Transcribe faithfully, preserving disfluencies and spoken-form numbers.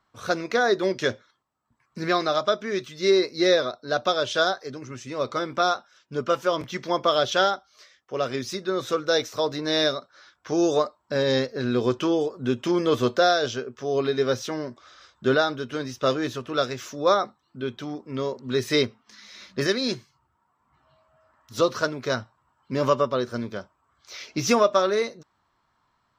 Hanouka, et donc, eh bien, on n'aura pas pu étudier hier la paracha, et donc je me suis dit, on va quand même pas ne pas faire un petit point paracha pour la réussite de nos soldats extraordinaires, pour eh, le retour de tous nos otages, pour l'élévation de l'âme de tous nos disparus, et surtout la refoua de tous nos blessés. Les amis, Zot Hanouka, mais on va pas parler de Hanouka. Ici, on va parler